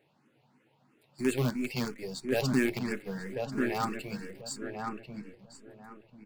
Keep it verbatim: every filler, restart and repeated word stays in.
He was one of Ethiopia's best known comedians, best renowned comedians, renowned comedians, renowned comedians.